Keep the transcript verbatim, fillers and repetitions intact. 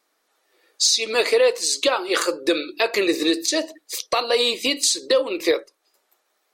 Sima kra tezga ixeddem akken d nettat teṭṭalay-it-id seddaw n tiṭ.